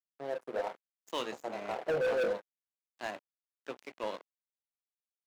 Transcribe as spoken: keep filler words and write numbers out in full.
のやつが、そうですね。はい。と結構